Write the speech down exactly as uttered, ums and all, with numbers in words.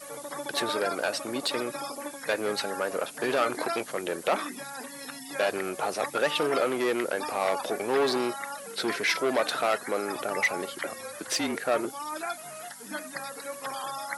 beziehungsweise beim ersten Meeting werden wir uns dann gemeinsam erst Bilder angucken von dem Dach, werden ein paar Berechnungen angehen, ein paar Prognosen, zu wie viel Stromertrag man da wahrscheinlich ja, beziehen kann.